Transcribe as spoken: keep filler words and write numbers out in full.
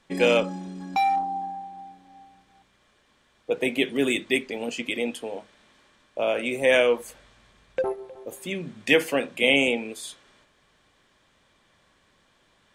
up, but they get really addicting once you get into them. Uh, you have a few different games